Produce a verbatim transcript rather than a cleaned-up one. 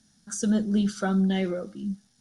Approximately from Nairobi.